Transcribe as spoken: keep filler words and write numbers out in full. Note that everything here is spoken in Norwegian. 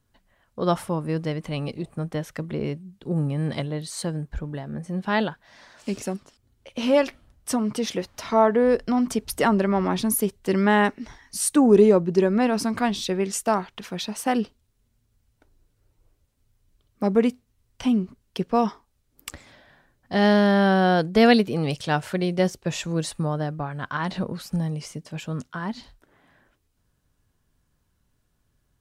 Og da får vi jo det vi trenger uten at det skal bli ungen eller søvnproblemen sin feil, da. Ikke sant? Helt sånn til slutt, har du noen tips til andre mammaer som sitter med store jobbdrømmer og som kanskje vil starte for seg selv? Hva bør de tenke på? Uh, det var litt innviklet, fordi det spørs hvor små det barnet er, og hvordan den livssituasjonen er.